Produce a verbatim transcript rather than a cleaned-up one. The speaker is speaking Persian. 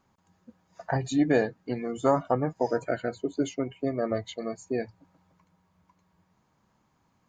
عجیبه این روزا همه فوق تخصصشون توی نمک شناسیه